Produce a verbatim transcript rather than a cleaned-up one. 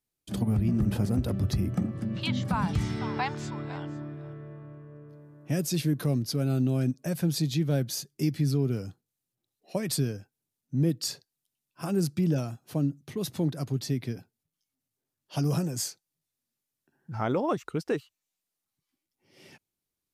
Drogerien und Versandapotheken. Viel Spaß beim Zuhören. Herzlich willkommen zu einer neuen F M C G Vibes Episode. Heute mit Hannes Bieler von Pluspunkt Apotheke. Hallo Hannes. Hallo, ich grüße dich.